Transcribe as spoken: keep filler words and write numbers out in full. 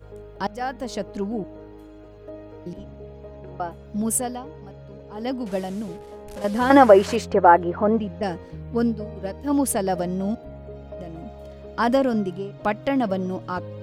ಅಜಾತಶತ್ರುವು ಮುಸಲ ಮತ್ತು ಅಲಗುಗಳನ್ನು ಪ್ರಧಾನ ವೈಶಿಷ್ಟ್ಯವಾಗಿ ಹೊಂದಿದ್ದ ಒಂದು ರಥಮುಸಲವನ್ನು ಅದರೊಂದಿಗೆ ಪಟ್ಟಣವನ್ನು